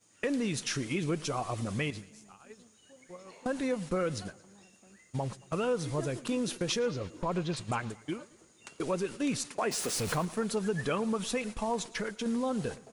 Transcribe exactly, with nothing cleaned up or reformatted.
In these trees, which are of an amazing size, were plenty of birds' nests. Amongst others was a king's fishers of prodigious magnitude. It was at least twice the circumference of the dome of Saint Paul's Church in London.